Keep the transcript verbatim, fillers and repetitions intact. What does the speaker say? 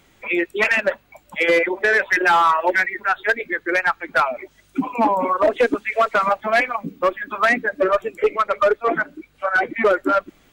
eh, tienen eh, ustedes en la organización y que se ven afectados? Como doscientos cincuenta más o menos, doscientos veinte, entre doscientos cincuenta personas son activas del plan.